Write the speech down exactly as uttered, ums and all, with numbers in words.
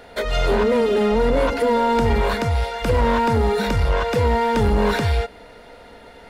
You make me wanna go, go, go.